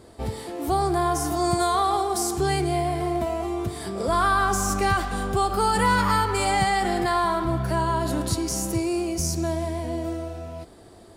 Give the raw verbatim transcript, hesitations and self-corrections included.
Vlna s vlnou splynie, láska, pokora a mier nám ukážu čistý smer.